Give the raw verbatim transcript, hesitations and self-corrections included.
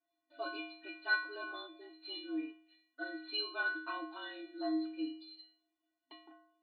for its spectacular mountain scenery and sylvan alpine landscapes.